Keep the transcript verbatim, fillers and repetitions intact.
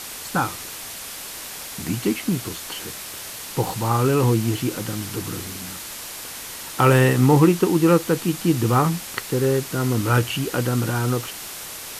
Stál. Výtečný postřeh. Pochválil ho Jiří Adam z Dobrovína. Ale mohli to udělat taky ti dva, které tam mladší Adam ráno